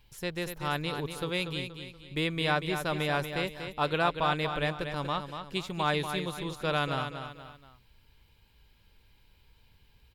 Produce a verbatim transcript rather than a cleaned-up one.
कुसै दे स्थानी उत्सवें गी बेमियादी समें आस्तै अगड़ा पाने परैंत्त थमां किश मायूसी मसूस करा ना आं।